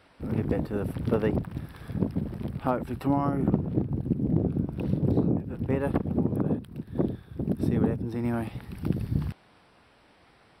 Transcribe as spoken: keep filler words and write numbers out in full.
We'll get back to the bivvy. Hopefully tomorrow will be a bit better. We'll see what happens anyway.